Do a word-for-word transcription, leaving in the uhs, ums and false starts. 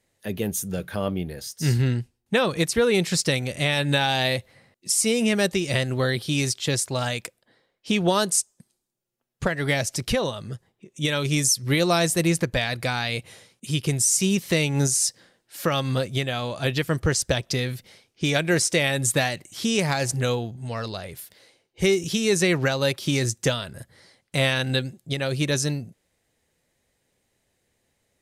against the communists. Mm-hmm. No, it's really interesting. And uh, seeing him at the end where he is just like, he wants Prendergast to kill him. You know, he's realized that he's the bad guy. He can see things from, you know, a different perspective. He understands that he has no more life. He, he is a relic. He is done. And, you know, he doesn't